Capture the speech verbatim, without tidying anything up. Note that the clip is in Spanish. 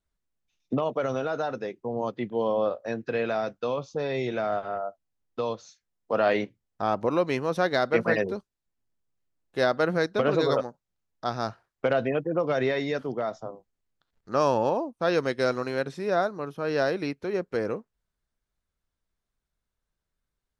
No, pero no en la tarde, como tipo entre las doce y las dos por ahí, Ah, por lo mismo, o sea, queda y medio. perfecto. Queda perfecto Por eso, porque pero, como, ajá. pero a ti no te tocaría ir a tu casa, ¿no? No, o sea, yo me quedo en la universidad, almuerzo allá y listo y espero.